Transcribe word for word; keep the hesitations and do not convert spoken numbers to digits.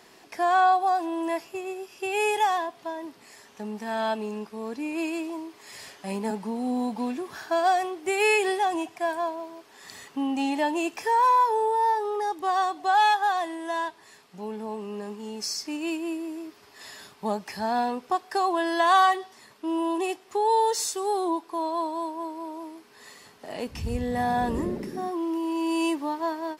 Ikaw ang nahihirapan, damdamin ko rin ay naguguluhan. Di lang ikaw, di lang ikaw ang nababahala, bulong ng isip. Huwag kang pakawalan, ngunit puso ko ay kailangan kang iwan.